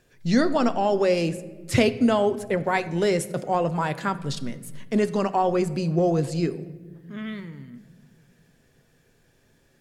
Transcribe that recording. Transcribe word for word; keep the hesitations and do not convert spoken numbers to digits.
You're going to always take notes and write lists of all of my accomplishments, and it's going to always be woe is you.